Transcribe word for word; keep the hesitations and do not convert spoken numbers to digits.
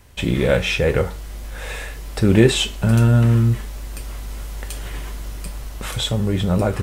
uh, shader to this. Um, for some reason I like the